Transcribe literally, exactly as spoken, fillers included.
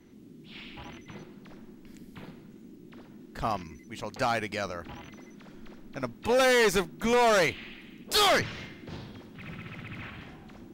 Come, we shall die together. In a blaze of glory! Glory!